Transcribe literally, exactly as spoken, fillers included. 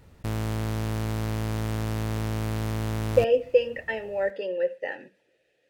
They think I'm working with them.